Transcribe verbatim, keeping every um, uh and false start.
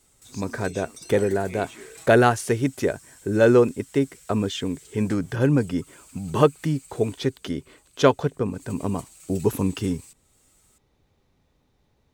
ꯃꯈꯥꯗ ꯀꯦꯔꯂꯥꯗ ꯀꯂꯥ ꯁꯥꯍꯤꯇ꯭ꯌ, ꯂꯂꯣꯟ ꯏꯇꯤꯛ ꯑꯃꯁꯨꯡ ꯍꯤꯟꯗꯨ ꯙꯔꯃꯒꯤ ꯚꯛꯇꯤ ꯈꯣꯡꯆꯠꯀꯤ ꯆꯥꯎꯈꯠꯄ ꯃꯇꯝ ꯑꯃ ꯎꯕ ꯐꯪꯈꯤ꯫